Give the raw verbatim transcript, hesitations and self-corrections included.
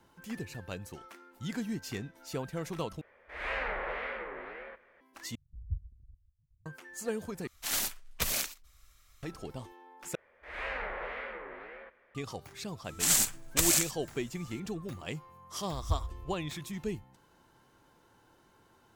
低的上班族。一个月前，小天收到通其自然会在才妥当。三天后，上海梅雨；五天后，北京严重雾霾。哈哈，万事俱备。